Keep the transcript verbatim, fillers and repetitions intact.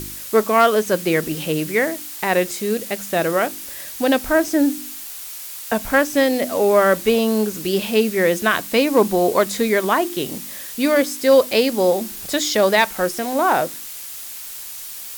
regardless of their behavior, attitude, et cetera. When a person's a person or being's behavior is not favorable or to your liking, you are still able to show that person love.